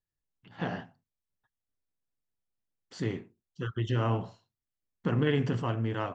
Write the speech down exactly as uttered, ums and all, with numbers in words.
Eh, sì, cioè, già- per me l'Inter fa il miracolo.